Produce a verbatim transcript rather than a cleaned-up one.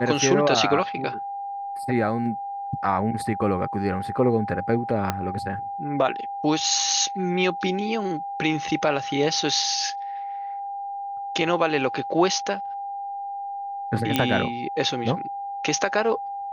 Me refiero consulta a, psicológica. sí, a un, a un psicólogo, acudir a un psicólogo, un terapeuta, lo que sea. Vale, pues mi opinión principal hacia eso es que no vale lo que cuesta O sea que está caro, y eso mismo. ¿no? Que está caro,